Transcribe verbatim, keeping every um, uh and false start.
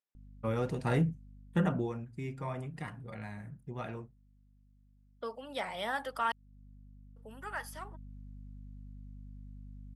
Trời ơi, tôi thấy rất là buồn khi coi những cảnh gọi là như vậy luôn. Tôi cũng vậy á, tôi coi cũng rất là sốc.